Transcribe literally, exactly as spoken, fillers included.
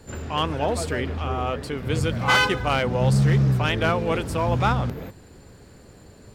on Wall Street uh, to visit Occupy Wall Street and find out what it's all about.